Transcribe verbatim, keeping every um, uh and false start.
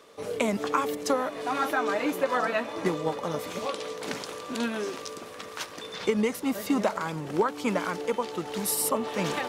And after the work, all of you, mm. it makes me feel that I'm working, that I'm able to do something.